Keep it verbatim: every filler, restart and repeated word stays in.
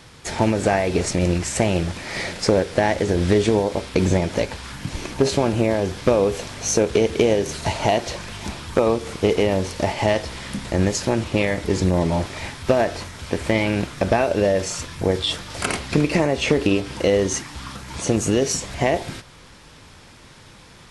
It's homozygous, meaning same. So that, that is a visual exanthic. This one here is both, so it is a het, both, it is a het, and this one here is normal. But the thing about this, which can be kind of tricky, is since this het